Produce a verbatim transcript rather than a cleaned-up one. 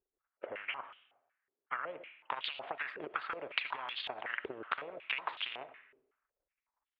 Fair enough. Alright, that's all for this episode of Two Guys to the North Pole Code. Thanks, Joe.